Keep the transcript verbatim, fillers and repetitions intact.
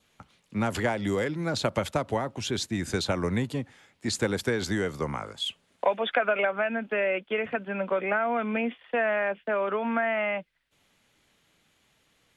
να βγάλει ο Έλληνας από αυτά που άκουσε στη Θεσσαλονίκη τις τελευταίες δύο εβδομάδες? Όπως καταλαβαίνετε, κύριε Χατζηνικολάου, εμείς ε, θεωρούμε